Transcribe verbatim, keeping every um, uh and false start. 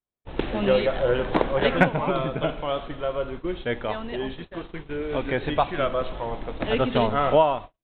On est... euh, regardez sur un truc là-bas de gauche. D'accord. Et, et jusqu'au truc de... Ok, c'est parti. Là-bas, je crois. Attention, trois.